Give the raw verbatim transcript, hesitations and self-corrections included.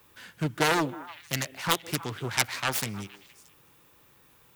who go and help people who have housing needs.